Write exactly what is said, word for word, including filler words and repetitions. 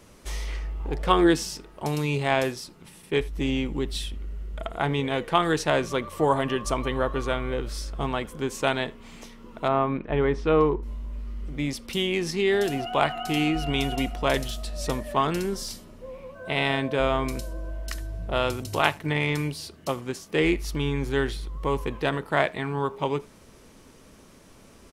Congress only has fifty, which, I mean, uh, Congress has like four hundred something representatives, unlike the Senate. Um, anyway, so these P's here, these black P's, means we pledged some funds, and um, uh, the black names of the states means there's both a Democrat and a Republican